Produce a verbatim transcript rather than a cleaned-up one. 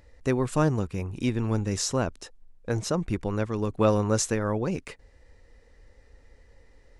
They were fine-looking even when they slept, and some people never look well unless they are awake.